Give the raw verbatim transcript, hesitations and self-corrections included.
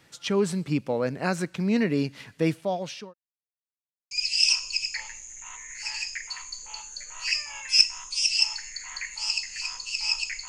chosen people, and as a community, they fall short.